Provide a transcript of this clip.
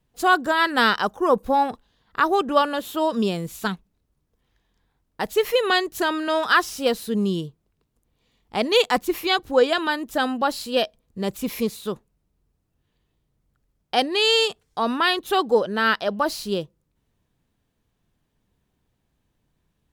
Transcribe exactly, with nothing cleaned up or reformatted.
tɔ Ghana akuropɔn ahodoɔ no so mmiɛnsa. Atifi mantam no ahyeɛ so nie: ɛne Atifi apueeɛ mantam bɔhyeɛ n'atifi so, ɛne ɔman Togo na ɛbɔ hyeɛ,